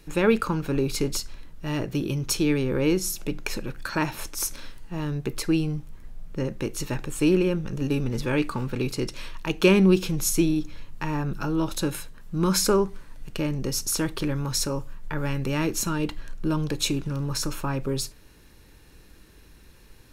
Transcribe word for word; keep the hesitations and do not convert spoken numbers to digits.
very convoluted uh, the interior is, big sort of clefts um, between the bits of epithelium, and the lumen is very convoluted. Again, we can see um, a lot of muscle. Again, there's circular muscle around the outside, longitudinal muscle fibres.